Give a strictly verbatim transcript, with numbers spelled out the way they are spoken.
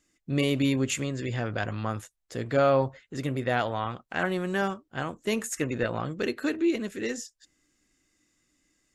maybe, which means we have about a month to go. Is it going to be that long? I don't even know. I don't think it's going to be that long, but it could be. And if it is,